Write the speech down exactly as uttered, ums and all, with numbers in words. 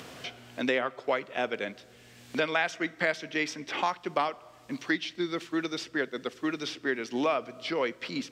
And they are quite evident. And then last week, Pastor Jason talked about and preached through the fruit of the Spirit, that the fruit of the Spirit is love, joy, peace,